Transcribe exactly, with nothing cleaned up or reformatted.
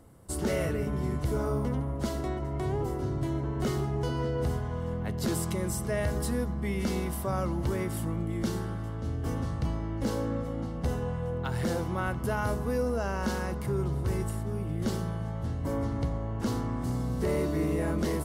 Just letting you go. I just can't stand to be far away from you. I have my doubt, will I could wait for you. Baby, I miss